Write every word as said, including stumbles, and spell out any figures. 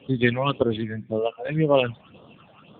Continua la presidenta de l'Acadèmia Valenciana.